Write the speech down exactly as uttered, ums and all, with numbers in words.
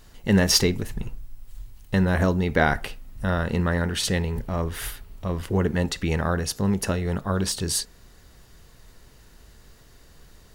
And that stayed with me. And that held me back uh, in my understanding of of what it meant to be an artist. But let me tell you, an artist is